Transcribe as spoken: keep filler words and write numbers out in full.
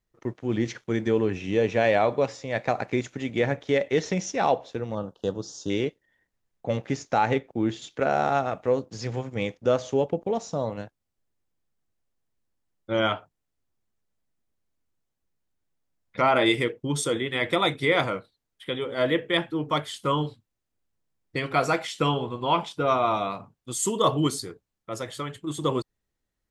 por política, por ideologia, já é algo assim, aquela- aquele tipo de guerra que é essencial para o ser humano, que é você conquistar recursos para para o desenvolvimento da sua população, né? É. Cara, e recurso ali, né? Aquela guerra, acho que ali, ali é perto do Paquistão, tem o Cazaquistão, no norte da, do sul da Rússia. O Cazaquistão é tipo do sul da Rússia.